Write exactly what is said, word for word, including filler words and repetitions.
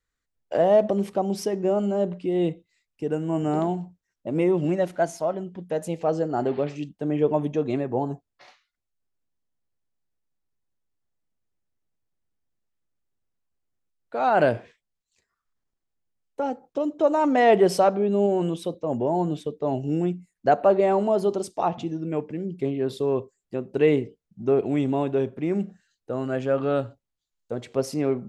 É, pra não ficar morcegando, né? Porque, querendo ou não, é meio ruim, né? Ficar só olhando pro teto sem fazer nada. Eu gosto de também jogar um videogame, é bom, né? Cara, tá, tô, tô na média, sabe? Não, não sou tão bom, não sou tão ruim. Dá pra ganhar umas outras partidas do meu primo, que eu sou, tenho três, dois, um irmão e dois primos. Então, nós joga. Então, tipo assim, eu